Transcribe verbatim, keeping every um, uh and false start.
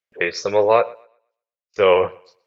face them a lot. So